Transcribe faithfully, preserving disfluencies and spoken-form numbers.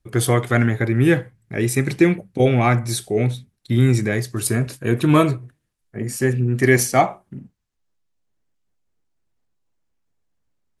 o pessoal que vai na minha academia, aí sempre tem um cupom lá de desconto, quinze, dez por cento. Aí eu te mando. Aí se você me interessar,